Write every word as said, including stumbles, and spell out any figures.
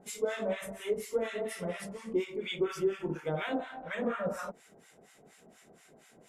square minus a square x minus two k cube equals zero கொடுத்திருக்காங்க. நம்ம என்ன பண்ணலாம்?